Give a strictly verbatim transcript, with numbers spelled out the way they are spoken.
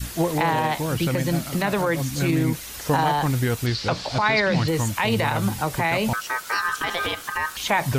Well, well, of course. Uh, because I mean, in, in other words, I mean, to from my uh, point of view, at least, acquire at this, this item, okay, check.